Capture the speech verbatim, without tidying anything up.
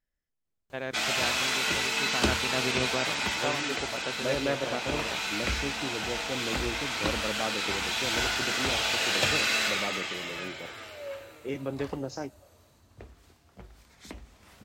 खाना पीना भी नहीं हो पा रहा। तब हम लोग को पता चला मैं बताता हूँ नशे की वजह से लोगों के घर बर्बाद होते हुए देखते हैं। मैंने खुद अपनी आंखों से देखे बर्बाद होते हुए लोगों का। एक बंदे को नशा